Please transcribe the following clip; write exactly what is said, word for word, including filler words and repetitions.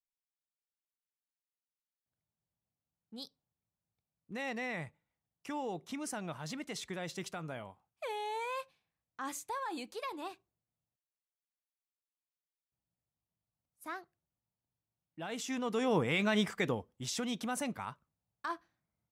に、ねえねえ、今日キムさんが初めて宿題してきたんだよ。へえ、明日は雪だね。さん、来週の土曜映画に行くけど一緒に行きませんか？あ、